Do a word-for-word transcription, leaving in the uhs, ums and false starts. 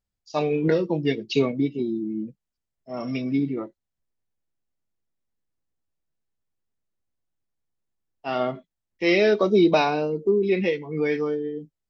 xong đỡ công việc ở trường đi thì ờ, mình đi được. À, thế có gì bà cứ liên hệ mọi người rồi